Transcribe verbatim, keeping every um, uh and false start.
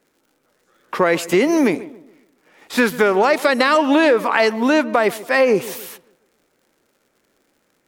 Christ in me. It says, the life I now live, I live by faith.